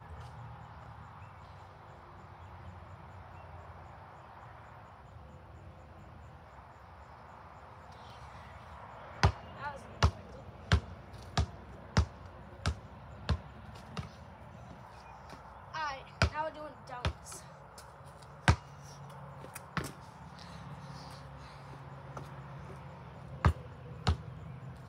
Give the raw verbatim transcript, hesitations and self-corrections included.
Now we're doing dunks.